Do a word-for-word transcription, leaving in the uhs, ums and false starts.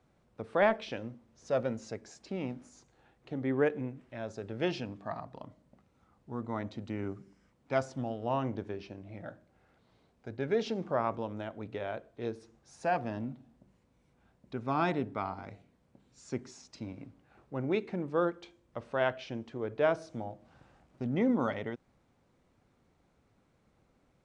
The fraction, seven sixteenths, can be written as a division problem. We're going to do decimal long division here. The division problem that we get is seven divided by sixteen. When we convert a fraction to a decimal, the numerator